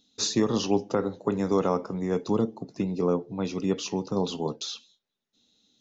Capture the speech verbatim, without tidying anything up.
La votació resulta guanyadora a la candidatura que obtingui la majoria absoluta dels vots.